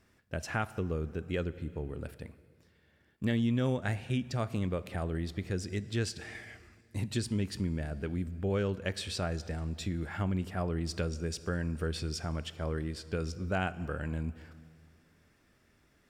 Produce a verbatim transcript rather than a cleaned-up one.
That's half the load that the other people were lifting. Now, you know, I hate talking about calories because it just, it just makes me mad that we've boiled exercise down to how many calories does this burn versus how much calories does that burn. And